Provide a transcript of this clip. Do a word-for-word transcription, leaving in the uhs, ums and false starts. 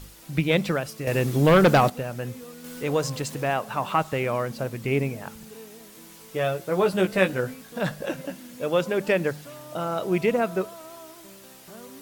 be interested and learn about them, and it wasn't just about how hot they are inside of a dating app. Yeah, there was no Tinder. There was no Tinder. Uh, we did have the